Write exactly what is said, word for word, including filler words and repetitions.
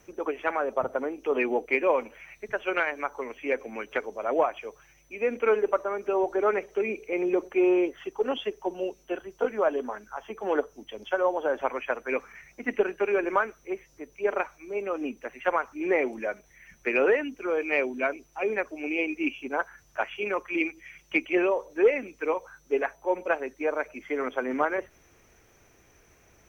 que se llama departamento de Boquerón. Esta zona es más conocida como el Chaco paraguayo. Y dentro del departamento de Boquerón estoy en lo que se conoce como territorio alemán, así como lo escuchan, ya lo vamos a desarrollar, pero este territorio alemán es de tierras menonitas, se llama Neuland. Pero dentro de Neuland hay una comunidad indígena, Callino Klim, que quedó dentro de las compras de tierras que hicieron los alemanes